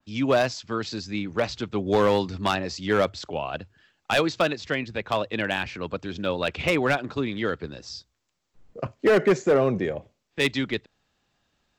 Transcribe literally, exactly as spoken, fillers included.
U S versus the rest of the world minus Europe squad. I always find it strange that they call it international, but there's no like, hey, we're not including Europe in this. Europe gets their own deal. They do get